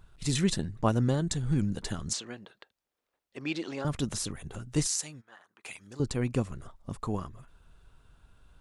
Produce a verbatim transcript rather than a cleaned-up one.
It is written by the man to whom the town surrendered. Immediately after the surrender, this same man became military governor of Coamo.